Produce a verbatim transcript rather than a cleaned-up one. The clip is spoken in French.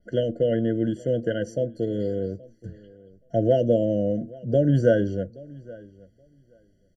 Donc là encore une évolution intéressante euh, à voir dans, dans l'usage.